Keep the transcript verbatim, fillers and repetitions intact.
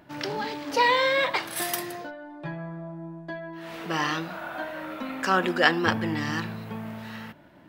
Cuaca. Bang, kalau dugaan Mak benar,